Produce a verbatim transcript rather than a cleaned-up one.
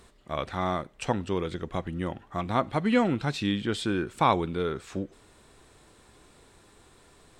呃，他创作了这个 Papillon 啊，他 Papillon 它其实就是法文的服